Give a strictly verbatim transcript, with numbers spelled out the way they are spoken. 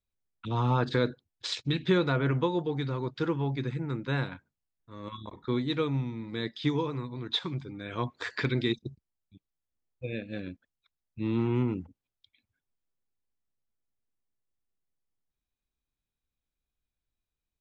아, 제가 밀푀유 나베를 먹어보기도 하고 들어보기도 했는데, 어, 그 이름의 기원은 오늘 처음 듣네요. 그런 게 있, 네, 네. 음,